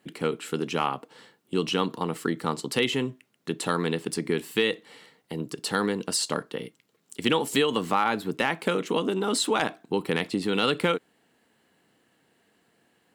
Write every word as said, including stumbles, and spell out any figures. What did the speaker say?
coach for the job. You'll jump on a free consultation, determine if it's a good fit, and determine a start date. If you don't feel the vibes with that coach, well then no sweat. We'll connect you to another coach